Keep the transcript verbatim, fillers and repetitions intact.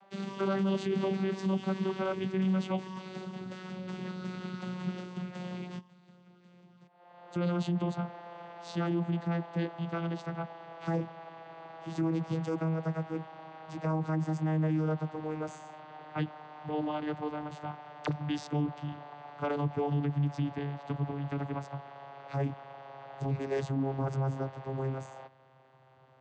プライマーシートの熱の角度から見てみましょう。それでは新藤さん、試合を振り返っていかがでしたか？はい。非常に緊張感が高く、時間を感じさせない内容だったと思います。はい。どうもありがとうございました。ビスコウキからの今日の出来について一言いただけますか？はい。コンビネーションもまずまずだったと思います。